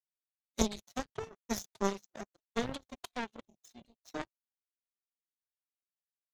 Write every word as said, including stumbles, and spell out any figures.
The receptor is placed at the end of the cavity to detect